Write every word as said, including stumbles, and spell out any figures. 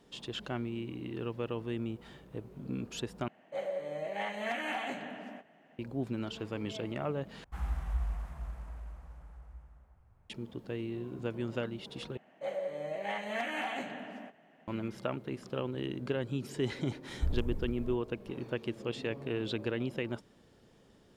ścieżkami rowerowymi, przystanami. Główne nasze zamierzenie, ale myśmy tutaj zawiązali ściśle z tamtej strony granicy, żeby to nie było takie, takie coś jak, że granica i nas